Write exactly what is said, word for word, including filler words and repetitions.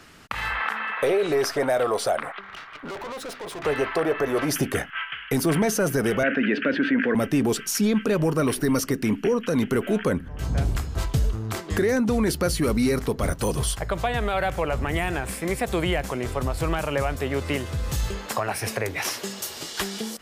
Él es Genaro Lozano. Lo conoces por su trayectoria periodística. En sus mesas de debate y espacios informativos siempre aborda los temas que te importan y preocupan, creando un espacio abierto para todos. Acompáñame ahora por las mañanas. Inicia tu día con la información más relevante y útil con las estrellas.